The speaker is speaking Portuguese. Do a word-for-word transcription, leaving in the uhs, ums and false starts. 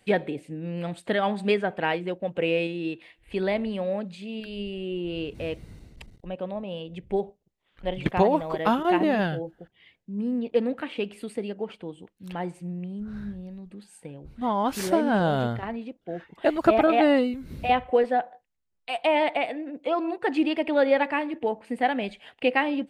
Dia desse, uns, tre- há uns meses atrás, eu comprei filé mignon de. É, como é que é o nome? De porco. Não era de De carne, não, porco? era de carne de Olha! porco. Meni- Eu nunca achei que isso seria gostoso, mas menino do céu. Filé mignon de Nossa! carne de porco. Eu nunca É, é, provei. é a coisa. É, é- é- eu nunca diria que aquilo ali era carne de porco, sinceramente. Porque carne de